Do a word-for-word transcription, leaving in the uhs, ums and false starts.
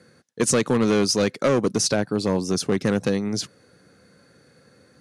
It's like one of those like, oh, but the stack resolves this way kind of things.